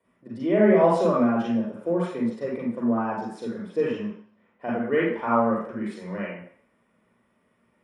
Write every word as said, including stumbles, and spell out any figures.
The Dieri also imagine that the foreskins taken from lads at circumcision have a great power of producing rain.